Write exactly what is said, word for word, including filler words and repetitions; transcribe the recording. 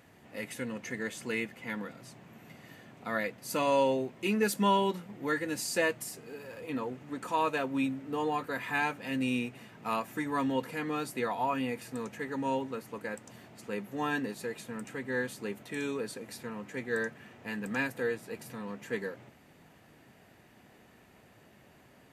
external trigger slave cameras. Alright, so in this mode, we're going to set, uh, you know, recall that we no longer have any uh, free run mode cameras. They are all in external trigger mode. Let's look at slave one is external trigger, slave two is external trigger, and the master is external trigger.